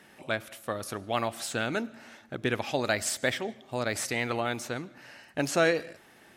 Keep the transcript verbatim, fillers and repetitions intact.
left for a sort of one-off sermon, a bit of a holiday special, holiday standalone sermon. And so